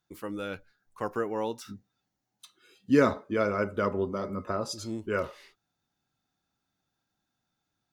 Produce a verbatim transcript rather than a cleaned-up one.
from the corporate world? Yeah. Yeah. I've dabbled in that in the past. Mm-hmm. Yeah.